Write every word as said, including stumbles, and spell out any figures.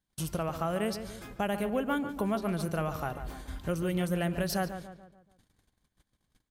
sus trabajadores para que vuelvan con más ganas de trabajar. Los dueños de la empresa